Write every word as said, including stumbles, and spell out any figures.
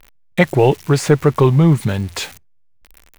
Equal reciprocal movement.